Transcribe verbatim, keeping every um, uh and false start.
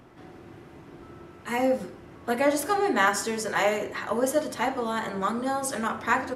I've, like I just got my master's and I always had to type a lot, and long nails are not practical.